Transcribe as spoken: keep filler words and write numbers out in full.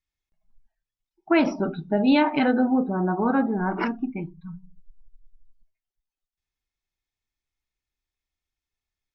Questo, tuttavia, era dovuto al lavoro di un altro architetto.